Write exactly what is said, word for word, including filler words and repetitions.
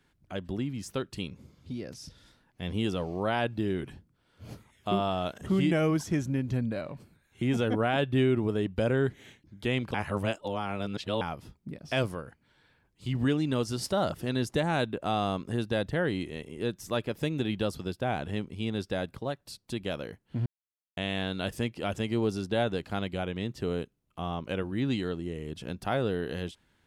I believe he's thirteen. He is. And he is a rad dude. Who, uh, who he, knows his Nintendo? He's a rad dude with a better game than the she'll have yes. ever. He really knows his stuff. And his dad, um, his dad Terry, it's like a thing that he does with his dad. Him, he and his dad collect together. Mm-hmm. And I think I think it was his dad that kind of got him into it um, at a really early age. And Tyler has